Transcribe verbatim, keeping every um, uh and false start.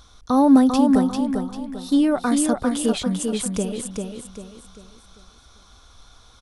Almighty, Almighty God, God, hear our supplications this day.